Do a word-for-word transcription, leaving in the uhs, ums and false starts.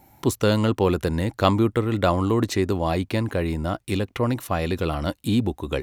പുസ്തകങ്ങൾ പോലെ തന്നെ കമ്പ്യൂട്ടറിൽ ഡൗൺലോഡ് ചെയ്ത് വായിക്കാൻ കഴിയുന്ന ഇലക്ട്രോണിക് ഫയലുകളാണ് ഇ ബുക്കുകൾ.